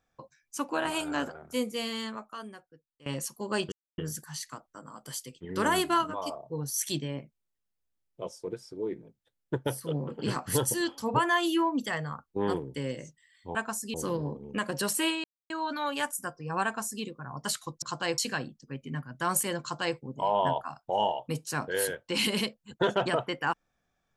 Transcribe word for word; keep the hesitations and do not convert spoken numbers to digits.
そこら辺が全然わかんなくって、そこが一番難しかったな、私的に。ドライうん、バーが結ま構好きで、あ、あ、それすごいね。そう、いや、普通飛ばないよ、みたいな、なっうん。て、柔あ、らかすぎ、うんそう、うんうん。なんか女性用のやつだと柔らかすぎるから、私こっち硬い方がいいとか言って、なんか男性の硬い方で、なんああ、か、ああ、めっちゃええ、吸ってやってた。